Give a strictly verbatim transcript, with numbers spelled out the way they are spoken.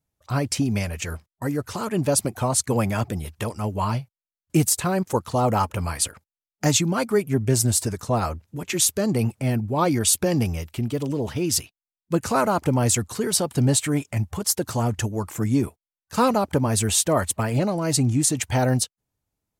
I T manager, are your cloud investment costs going up and you don't know why? It's time for Cloud Optimizer. As you migrate your business to the cloud, what you're spending and why you're spending it can get a little hazy. But Cloud Optimizer clears up the mystery and puts the cloud to work for you. Cloud Optimizer starts by analyzing usage patterns.